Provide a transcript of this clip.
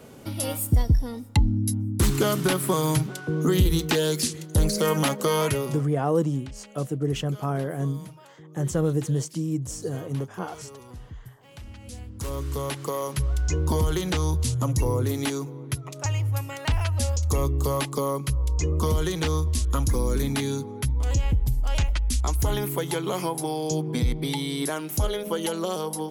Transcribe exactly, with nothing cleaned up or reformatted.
Pick up the phone, read the text, thanks for my call. The realities of the British Empire and and some of its misdeeds uh, in the past. Call, call, call. Calling you, I'm calling you. I'm calling for my lover. Call, call, call. Calling you, I'm calling you. Oh yeah, oh yeah. I'm falling for your love, oh baby. I'm falling for your love, oh.